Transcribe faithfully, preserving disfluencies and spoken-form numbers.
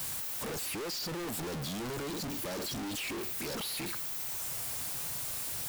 профессора Владимира Ипатьевича Перси.